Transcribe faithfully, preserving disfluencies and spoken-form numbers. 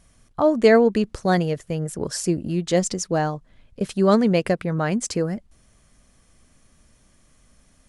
Oh, there will be plenty of things that will suit you just as well, if you only make up your minds to it.